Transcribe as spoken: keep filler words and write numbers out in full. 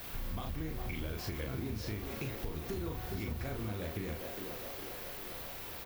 Maple, el Alce canadiense, es portero y encarna la creatividad.